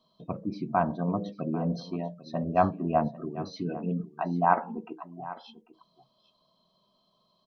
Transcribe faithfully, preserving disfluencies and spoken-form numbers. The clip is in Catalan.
Els participants en l'experiència s'anirà ampliant progressivament al llarg d'aquest curs.